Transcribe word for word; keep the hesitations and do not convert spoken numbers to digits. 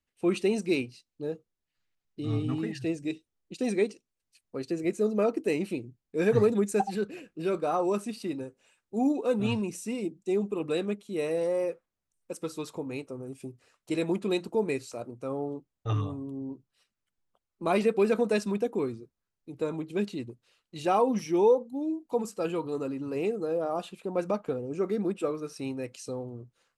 foi o Steins Gate, né? Ah, não E conheço. Steins Gate, Steins Gate, pô, Steins Gate é um dos maiores que tem, enfim. Eu recomendo muito você jo- jogar ou assistir, né? O Ah, anime em si tem um problema que é as pessoas comentam, né? Enfim, que ele é muito lento no começo, sabe? Então, aham. hum, mas depois acontece muita coisa. Então é muito divertido. Já o jogo, como você tá jogando ali lendo, né? Eu acho que fica mais bacana. Eu joguei muitos jogos assim, né? Que são